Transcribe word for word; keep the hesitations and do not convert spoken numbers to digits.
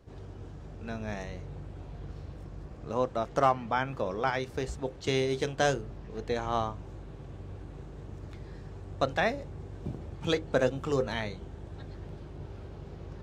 nâng ngày lột đó trầm bán có like Facebook chê chân tư với tê ho phần té click bật đăng luôn ai